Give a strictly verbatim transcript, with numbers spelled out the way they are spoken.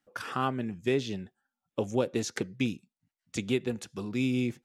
common vision of what this could be, to get them to believe